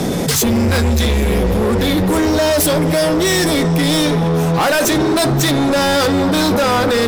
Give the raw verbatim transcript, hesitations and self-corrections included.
சின்னஞ்சிறு முடிக்குள்ள சொர்க்கம் இருக்கு. அட சின்ன சின்ன அன்பு தானே